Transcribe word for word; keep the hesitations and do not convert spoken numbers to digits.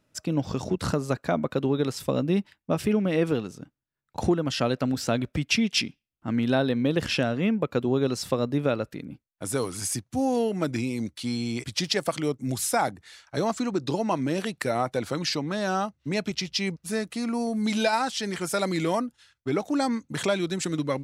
כנוכחות חזקה בכדורגל הספרדי, ואפילו מעבר לזה. קחו למשל את המושג פיצ'יצ'י, המילה למלך שערים בכדורגל הספרדי והלטיני. אז זהו, זה סיפור מדהים, כי פיצ'יצ'י הפך להיות מושג. היום אפילו בדרום אמריקה, אתה לפעמים שומע, מי הפיצ'יצ'י? זה כאילו מילה שנכנסה למילון, ולא כולם בכלל יודעים שמדובר